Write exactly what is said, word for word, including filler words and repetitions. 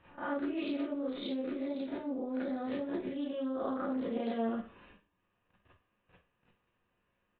Our beautiful cherries and different walls, and also the three they will all come together.